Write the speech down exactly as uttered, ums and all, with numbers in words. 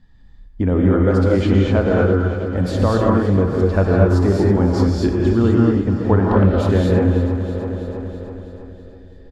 you know, your investigation of Tether and starting with Tether and stablecoins is really important to understand.